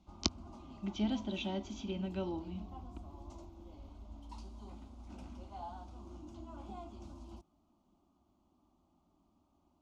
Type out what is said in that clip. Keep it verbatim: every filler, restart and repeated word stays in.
Где раздражается сиреноголовый?